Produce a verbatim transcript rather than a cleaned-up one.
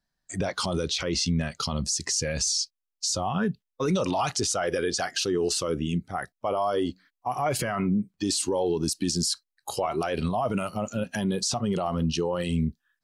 that kind of chasing that kind of success side. I think I'd like to say that it's actually also the impact, but I I found this role or this business quite late in life, and and it's something that I'm enjoying